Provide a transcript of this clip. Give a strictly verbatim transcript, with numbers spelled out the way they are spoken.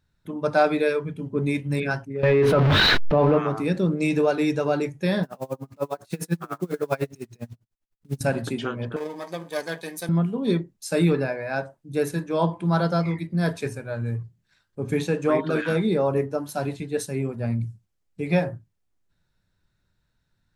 तुम बता भी रहे हो कि तुमको नींद नहीं आती है, ये सब प्रॉब्लम होती हाँ है, तो नींद वाली दवा लिखते हैं और मतलब अच्छे से हाँ। तुमको एडवाइस देते हैं इन सारी अच्छा चीजों में। अच्छा। तो मतलब ज्यादा टेंशन मत लो, ये सही हो जाएगा यार। जैसे जॉब तुम्हारा था तो कितने अच्छे से रह रहे, तो फिर से वही जॉब तो लग यार। जाएगी और एकदम सारी चीजें सही हो जाएंगी। ठीक है।